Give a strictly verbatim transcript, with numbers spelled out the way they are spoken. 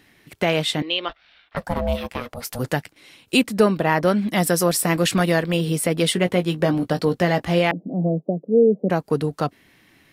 teljesen néma, akkor a méhek elpusztultak. Itt Dombrádon, ez az Országos Magyar Méhész Egyesület egyik bemutató telephelye, ahol szekvő és rakodókap